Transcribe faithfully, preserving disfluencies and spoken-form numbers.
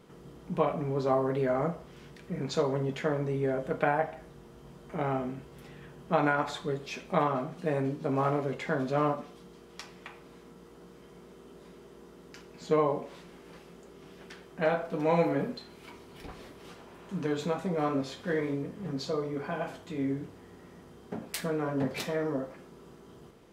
button was already on, and so when you turn the uh, the back um, on-off switch on, then the monitor turns on. So at the moment there's nothing on the screen, and so you have to turn on your camera.